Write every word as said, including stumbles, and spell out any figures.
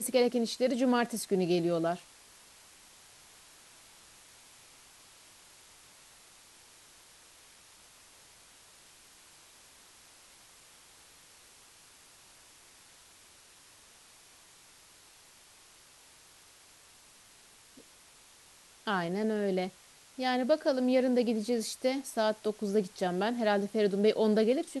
gereken işleri cumartesi günü geliyorlar. Aynen öyle. Yani bakalım yarın da gideceğiz işte. Saat dokuzda gideceğim ben. Herhalde Feridun Bey onda gelir çünkü